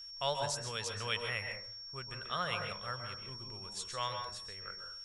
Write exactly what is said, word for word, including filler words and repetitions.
All this noise annoyed Hank, who had been eyeing the army of Oogaboo with strong disfavor.